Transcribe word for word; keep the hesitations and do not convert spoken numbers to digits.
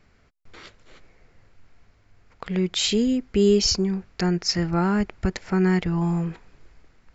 включи песню танцевать под фонарем